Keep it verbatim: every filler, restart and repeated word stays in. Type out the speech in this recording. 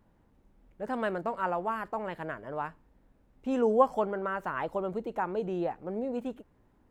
แล้วทำไมมันต้องอาละวาดต้องอะไรขนาดนั้นวะพี่รู้ว่าคนมันมาสายคนมันพฤติกรรมไม่ดีอ่ะมันไม่วิธี